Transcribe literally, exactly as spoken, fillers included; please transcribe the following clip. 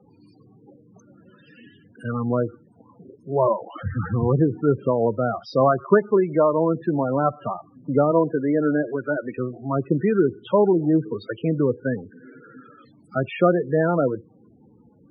And I'm like, whoa, what is this all about? So I quickly got onto my laptop, got onto the internet with that because my computer is totally useless. I can't do a thing. I'd shut it down. I would